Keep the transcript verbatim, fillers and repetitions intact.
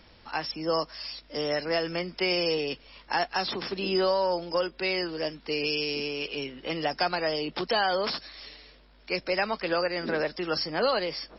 ha sido eh, realmente ha, ha sufrido un golpe durante eh, en la Cámara de Diputados, que esperamos que logren revertir los senadores.